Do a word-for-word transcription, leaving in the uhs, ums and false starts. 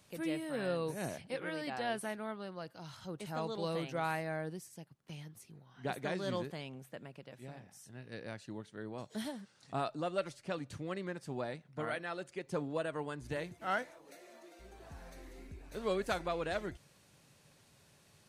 a For difference. You. Yeah. It, it really, really does. does. I normally am like, oh, hotel blow things. dryer. This is like a fancy one. It's Guys the little things that make a difference. Yeah, and it, it actually works very well. uh, Love Letters to Kelly, twenty minutes away. But right. right now, let's get to Whatever Wednesday. All right. This is where we talk about whatever.